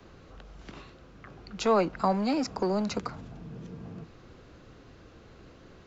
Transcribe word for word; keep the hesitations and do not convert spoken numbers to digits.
джой а у меня есть кулончик